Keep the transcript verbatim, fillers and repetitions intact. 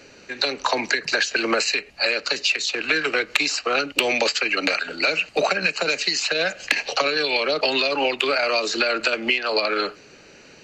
Yeniden kompleksleştirilmesi hayata geçirilir ve kısmen Donbas'a gönderilirler. Ukrayna tarafı ise paralel olarak onların olduğu arazilerde minaları